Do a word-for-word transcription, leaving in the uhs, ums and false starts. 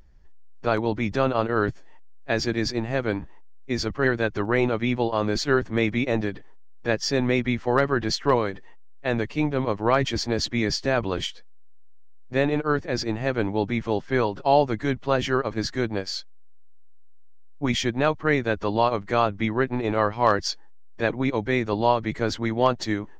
Thy will be done on earth, as it is in heaven, is a prayer that the reign of evil on this earth may be ended, that sin may be forever destroyed, and the kingdom of righteousness be established. Then in earth as in heaven will be fulfilled all the good pleasure of his goodness. We should now pray that the law of God be written in our hearts, that we obey the law because we want to,